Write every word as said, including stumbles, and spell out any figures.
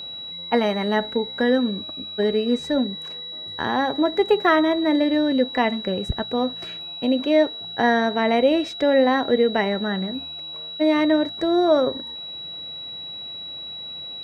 അല്ലേ, നല്ല പൂക്കളും ബെറീസും മൊത്തത്തിൽ കാണാൻ നല്ലൊരു ലുക്കാണ് ഗൈസ്. അപ്പോൾ എനിക്ക് വളരെ ഇഷ്ടമുള്ള ഒരു ബയോമാണ്. അപ്പോൾ ഞാൻ ഓർത്തു